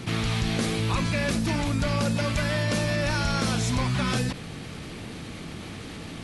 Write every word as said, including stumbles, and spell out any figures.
Aunque tú no lo veas, moja